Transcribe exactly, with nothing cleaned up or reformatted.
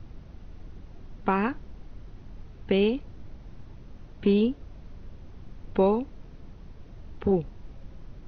pa, pe, pi, po, pu.